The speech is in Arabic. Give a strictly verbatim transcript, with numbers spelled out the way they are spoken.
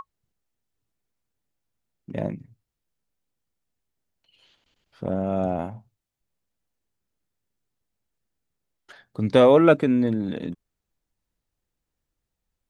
يعني. ف كنت اقول لك ان ال...